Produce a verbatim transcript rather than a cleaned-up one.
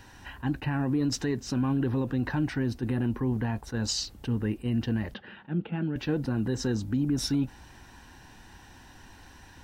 and Caribbean states among developing countries to get improved access to the internet. I'm Ken Richards, and this is B B C